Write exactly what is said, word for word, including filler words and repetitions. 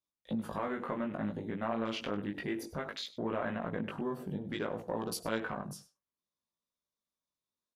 In Frage kommen ein regionaler Stabilitätspakt oder eine Agentur für den Wiederaufbau des Balkans.